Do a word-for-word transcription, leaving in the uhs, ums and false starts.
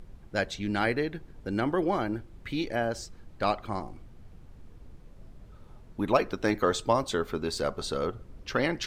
That's United, the number one, P S dot com. We'd like to thank our sponsor for this episode, Tran